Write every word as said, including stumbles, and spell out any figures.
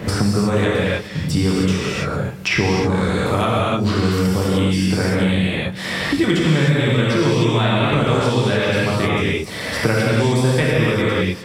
Говорят, девочка черная уже в твоей стране. Девочка на это не обратила внимания и продолжила дальше смотреть. Страшный голос опять говорит: